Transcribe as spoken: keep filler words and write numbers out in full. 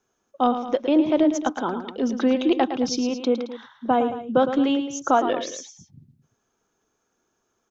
of the inheritance account is greatly appreciated by Berkeley scholars.